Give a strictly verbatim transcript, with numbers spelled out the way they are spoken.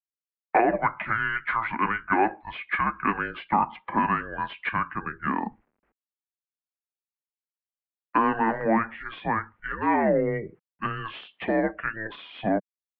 Oh, the teachers, and he got this chick, and he starts petting this chicken again. And I'm like, he's like, you know, he's talking so